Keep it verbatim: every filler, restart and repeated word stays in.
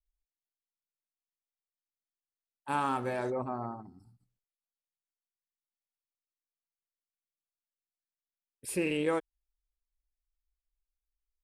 Ah, beh, allora... Sì, io